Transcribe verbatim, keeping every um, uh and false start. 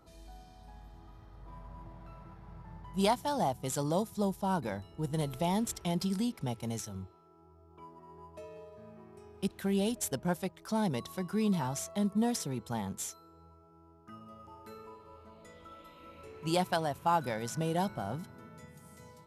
The F L F is a low-flow fogger with an advanced anti-leak mechanism. It creates the perfect climate for greenhouse and nursery plants. The F L F fogger is made up of